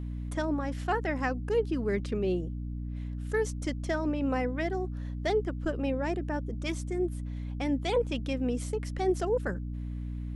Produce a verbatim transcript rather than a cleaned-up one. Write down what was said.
Tell my father how good you were to me. First to tell me my riddle, then to put me right about the distance, and then to give me sixpence over.